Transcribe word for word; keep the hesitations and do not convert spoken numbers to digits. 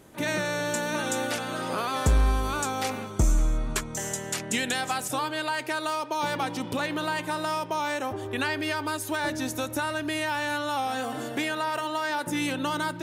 You never saw me like a little boy, but you play me like a little boy though. You night me on my sweat, just still telling me I ain't loyal. Being loud on loyalty, you know nothing.